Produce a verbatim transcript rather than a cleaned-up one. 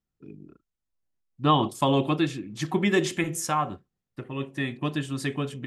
Não, tu falou quantas. De comida desperdiçada. Você falou que tem quantas, não sei quantos